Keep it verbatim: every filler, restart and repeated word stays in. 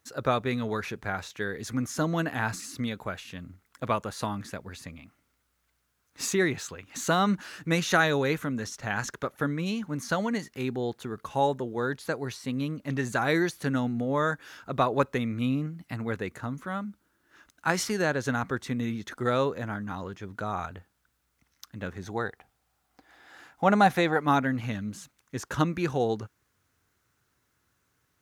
about being a worship pastor is when someone asks me a question about the songs that we're singing. Seriously, some may shy away from this task, but for me, when someone is able to recall the words that we're singing and desires to know more about what they mean and where they come from, I see that as an opportunity to grow in our knowledge of God and of His Word. One of my favorite modern hymns is "Come Behold